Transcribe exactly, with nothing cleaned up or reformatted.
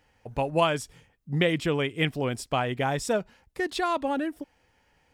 but was majorly influenced by you guys. So good job on influence.